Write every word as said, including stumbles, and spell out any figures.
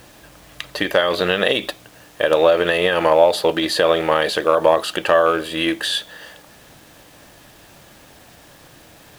two thousand eight. At eleven A M I'll also be selling my cigar box guitars, ukes,